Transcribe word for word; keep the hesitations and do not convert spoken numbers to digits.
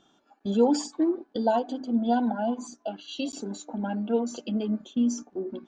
Johnston leitete mehrmals Erschießungskommandos in den Kiesgruben.